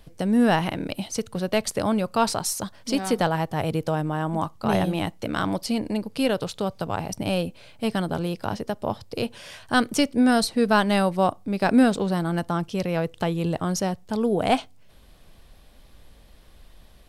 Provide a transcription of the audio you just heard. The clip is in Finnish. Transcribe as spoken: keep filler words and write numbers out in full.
Että myöhemmin, sitten kun se teksti on jo kasassa, sitten sitä lähdetään editoimaan ja muokkaamaan niin. ja miettimään, mutta siinä niin kuin kirjoitustuottovaiheessa niin ei, ei kannata liikaa sitä pohtia. Ähm, sitten myös hyvä neuvo, mikä myös usein annetaan kirjoittajille, on se, että lue.